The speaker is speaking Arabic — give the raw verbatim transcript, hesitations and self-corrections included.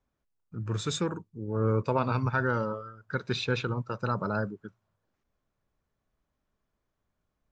البروسيسور، وطبعا اهم حاجه كارت الشاشه لو انت هتلعب العاب وكده.